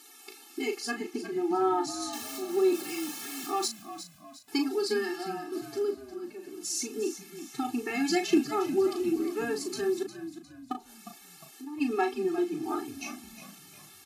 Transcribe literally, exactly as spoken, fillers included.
Yeah, because I could think of the last week, I, was, I think it was a uh, delivery worker in Sydney talking about, he was actually kind of working in reverse in terms of not even making the living wage.